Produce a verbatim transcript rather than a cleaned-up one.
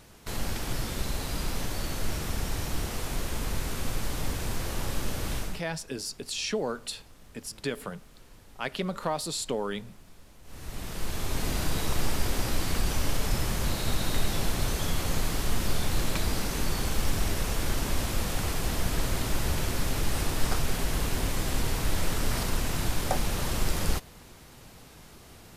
Cast is, it's short, it's different. I came across a story